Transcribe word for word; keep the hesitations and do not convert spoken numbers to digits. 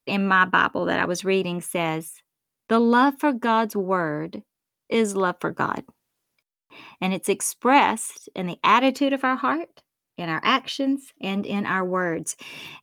in my Bible that I was reading says, the love for God's word is love for God. And it's expressed in the attitude of our heart, in our actions, and in our words.